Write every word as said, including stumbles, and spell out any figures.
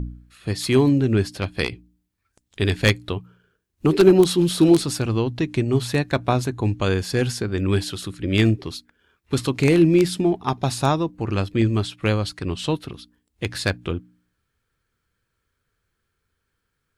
Confesión de nuestra fe. En efecto, no tenemos un sumo sacerdote que no sea capaz de compadecerse de nuestros sufrimientos, puesto que Él mismo ha pasado por las mismas pruebas que nosotros, excepto el